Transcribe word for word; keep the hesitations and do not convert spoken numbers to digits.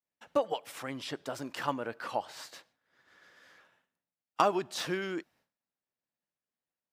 But what friendship doesn't come at a cost? I would too